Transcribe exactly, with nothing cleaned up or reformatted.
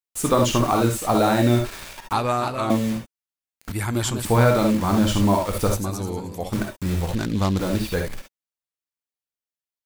du dann schon alles alleine. Aber ähm, wir haben ja schon vorher, dann waren wir schon mal öfters mal so Wochenenden, nee, Wochenenden waren wir da nicht weg.